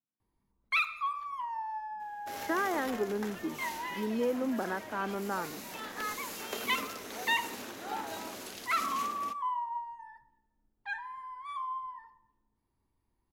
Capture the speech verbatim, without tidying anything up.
Triangle ndụ dị n'elu mgbanaka anụnụ anụnụ.